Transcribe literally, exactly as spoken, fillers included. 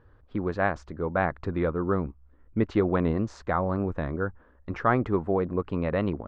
He was asked to go back to the other room. Mitya went in, scowling with anger, and trying to avoid looking at anyone.